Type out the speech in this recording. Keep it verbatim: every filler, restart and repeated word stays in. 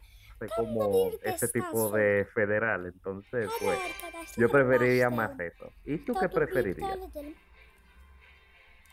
como ese tipo de federal, entonces pues yo preferiría más eso. ¿Y tú qué preferirías?